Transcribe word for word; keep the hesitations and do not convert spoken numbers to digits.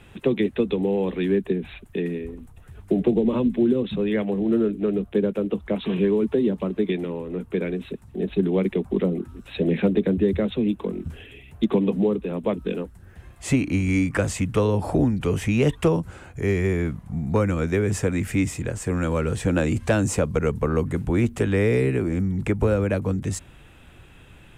Esto que esto tomó ribetes eh, un poco más ampuloso, digamos, uno no, no, no espera tantos casos de golpe y aparte que no, no espera en ese, en ese lugar que ocurran semejante cantidad de casos y con, y con dos muertes aparte, ¿no? Sí, y casi todos juntos. Y esto, eh, bueno, debe ser difícil hacer una evaluación a distancia, pero por lo que pudiste leer, ¿qué puede haber acontecido?